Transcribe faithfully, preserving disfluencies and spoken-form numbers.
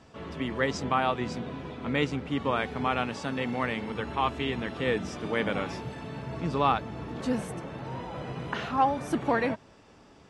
to be racing by all these amazing people that come out on a Sunday morning with their coffee and their kids to wave at us. It means a lot. Just how supportive